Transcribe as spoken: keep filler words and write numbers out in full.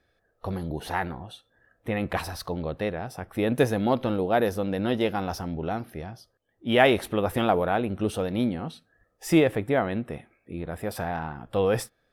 Comen gusanos, tienen casas con goteras, accidentes de moto en lugares donde no llegan las ambulancias, y hay explotación laboral, incluso de niños. Sí, efectivamente, y gracias a todo esto,